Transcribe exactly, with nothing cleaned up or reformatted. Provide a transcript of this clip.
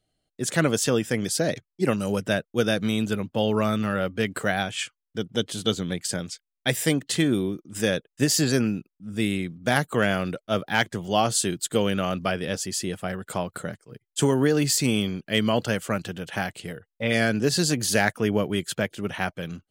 it's kind of a silly thing to say. You don't know what that what that means in a bull run or a big crash. That that just doesn't make sense. I think, too, that this is in the background of active lawsuits going on by the S E C, if I recall correctly. So we're really seeing a multi-fronted attack here. And this is exactly what we expected would happen